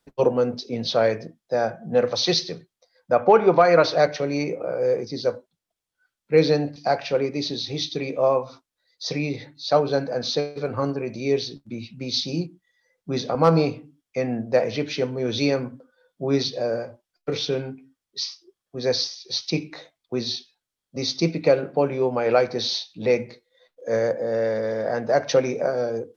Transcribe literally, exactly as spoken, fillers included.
dormant inside the nervous system. The poliovirus actually, uh, it is a present, actually, this is history of three thousand seven hundred years B C with a mummy in the Egyptian museum with a person with a stick with this typical poliomyelitis leg. Uh, uh, and actually, uh,